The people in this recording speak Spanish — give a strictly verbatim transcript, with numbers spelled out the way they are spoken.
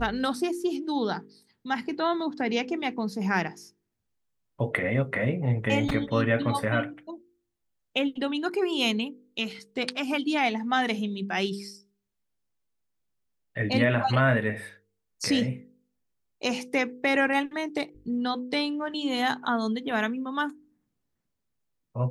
sea, no sé si es duda. Más que todo me gustaría que me aconsejaras. Ok, ok. ¿En qué, en qué El podría aconsejar? domingo, el domingo que viene, este es el Día de las Madres en mi país. El Día El de las cual, Madres. sí, Ok. este, pero realmente no tengo ni idea a dónde llevar a mi mamá.